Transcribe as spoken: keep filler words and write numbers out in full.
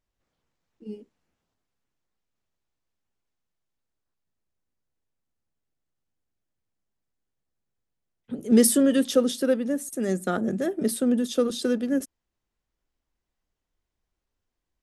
E, Mesul müdür çalıştırabilirsin eczanede. Mesul müdür çalıştırabilirsin.